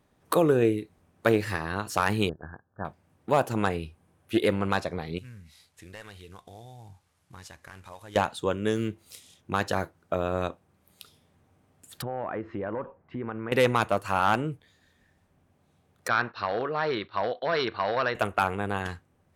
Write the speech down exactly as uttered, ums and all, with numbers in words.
ก็เลยไปหาสาเหตุนะฮะครับว่าทำไม พี เอ็ม มันมาจากไหนถึงได้มาเห็นว่าอ๋อมาจากการเผาขยะส่วนหนึ่งมาจากเอ่อท่อไอเสียรถที่มันไม่ได้มาตรฐานการเผาไร่เผาอ้อยเผาอะไรต่างๆนานา